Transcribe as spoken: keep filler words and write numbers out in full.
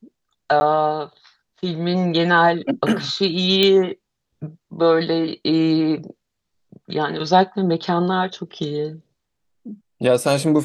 Aa, filmin genel akışı iyi. Böyle e, yani özellikle mekanlar çok iyi. Ya sen şimdi bu